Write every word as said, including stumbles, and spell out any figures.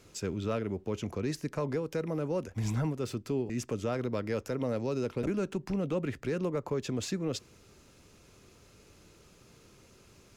se u Zagrebu počnu koristiti kao geotermalne vode. Mi znamo da su tu ispod Zagreba geotermalne vode, dakle bilo je tu puno dobrih prijedloga koje ćemo sigurno